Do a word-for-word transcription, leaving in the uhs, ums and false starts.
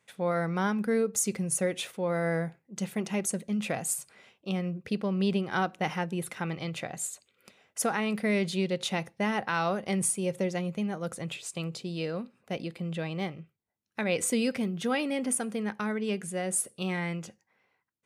For mom groups, you can search for different types of interests and people meeting up that have these common interests. So I encourage you to check that out and see if there's anything that looks interesting to you that you can join in. All right, so you can join into something that already exists, and